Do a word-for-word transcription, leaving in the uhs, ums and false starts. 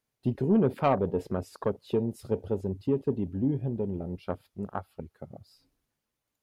Die grüne Farbe des Maskottchens repräsentierte die blühenden Landschaften Afrikas.